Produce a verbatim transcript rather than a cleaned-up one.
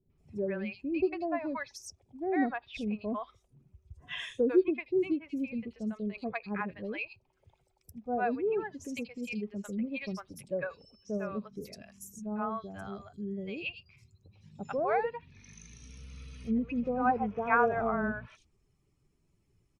really, being bitten by a horse is very much painful. So he could sink his teeth into something quite adamantly. But when he wants to sink his teeth into something, he just wants to go. So let's do this. Valdel Lake. Upward. And we can go ahead and gather our